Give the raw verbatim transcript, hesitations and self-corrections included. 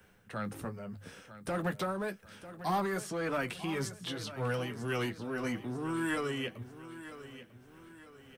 from them. Doug McDermott, obviously, like, he is just really, really, really, really,